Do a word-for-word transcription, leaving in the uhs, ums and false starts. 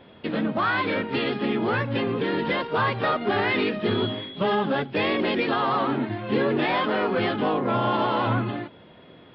Even while you're busy working, do just like the birdies do. Though the day may be long, you never will go wrong.